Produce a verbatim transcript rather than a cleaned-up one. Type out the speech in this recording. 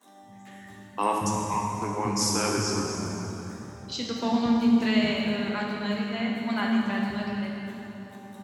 After, after one service. Și după unul dintre uh, adunările, una dintre adunările